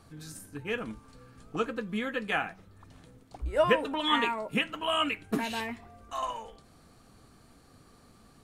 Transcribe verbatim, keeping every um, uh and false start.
Just hit him. Look at the bearded guy. Yo, hit the blondie. Ow. Hit the blondie. Bye bye. Oh.